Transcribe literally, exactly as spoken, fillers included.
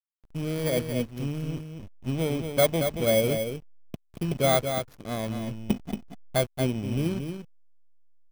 here, as you see, you will double play. Two dots, um, have been moved.